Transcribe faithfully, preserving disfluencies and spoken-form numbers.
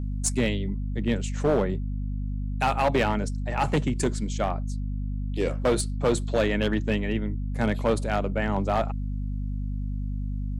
game against Troy, I'll be honest, I think he took some shots. Yeah. Post post play and everything, and even kind of close to out of bounds. I